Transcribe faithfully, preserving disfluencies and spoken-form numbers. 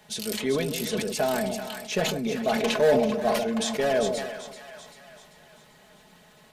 of a few inches at a time, checking it back at home on the bathroom scales.